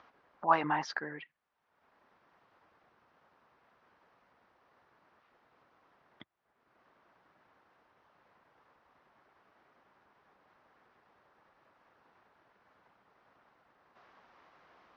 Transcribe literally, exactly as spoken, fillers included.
Boy, am I screwed.